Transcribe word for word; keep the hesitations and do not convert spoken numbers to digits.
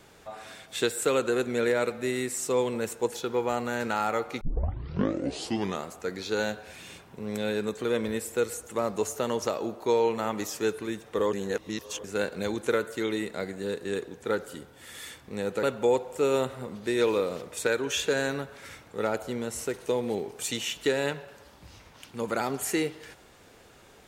šest celá devět miliardy jsou nespotřebované nároky osmnáct, takže jednotlivé ministerstva dostanou za úkol nám vysvětlit, proč se neutratili a kde je utratí. Takhle bod byl přerušen, vrátíme se k tomu příště. No v rámci